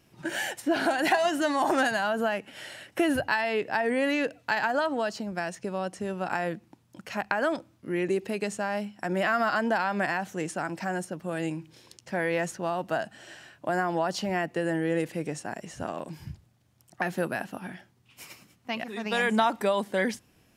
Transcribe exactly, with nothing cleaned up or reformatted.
So that was the moment I was like, because I, I really, I, I love watching basketball too, but I, I don't really pick a side. I mean, I'm an Under Armour athlete, so I'm kind of supporting Curry as well, but when I'm watching, I didn't really pick a side, so I feel bad for her. Thank yeah. you for the answer. You better not go Thursday.